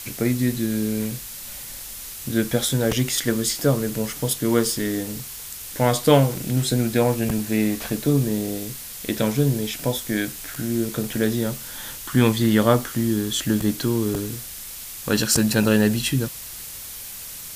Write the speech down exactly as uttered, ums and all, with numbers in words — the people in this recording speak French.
j'ai pas idée de, de personnes âgées qui se lèvent aussi tard, mais bon, je pense que ouais, c'est... Pour l'instant, nous, ça nous dérange de nous lever très tôt, mais étant jeune, mais je pense que plus, comme tu l'as dit, hein, plus on vieillira, plus euh, se lever tôt, euh, on va dire que ça deviendra une habitude. Hein.